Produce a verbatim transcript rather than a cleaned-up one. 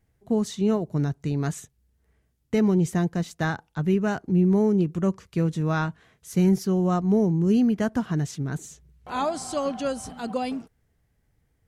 行進を行っています。デモに参加したアビバ・ミモーニ・ブロック教授は、戦争はもう無意味だと話します。Our soldiers are going